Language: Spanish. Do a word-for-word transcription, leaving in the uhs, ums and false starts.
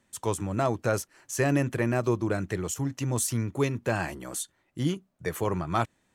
Los cosmonautas se han entrenado durante los últimos cincuenta años y, de forma más